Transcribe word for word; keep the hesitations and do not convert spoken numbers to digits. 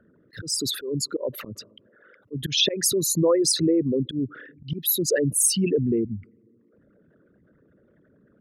Christus für uns geopfert. Und du schenkst uns neues Leben und du gibst uns ein Ziel im Leben.